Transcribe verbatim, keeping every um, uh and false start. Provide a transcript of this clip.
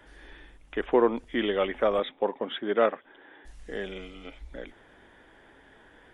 que fueron ilegalizadas por considerar el, el